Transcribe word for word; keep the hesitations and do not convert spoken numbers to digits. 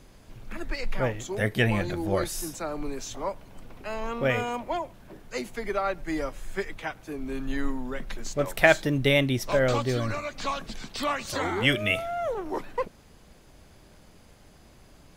Had a bit of counsel. Wait, they're getting a divorce. In time with this slot. And, Wait. Um, well, they figured I'd be a fitter captain than you reckless dogs. What's Captain Dandy Sparrow doing? Mutiny.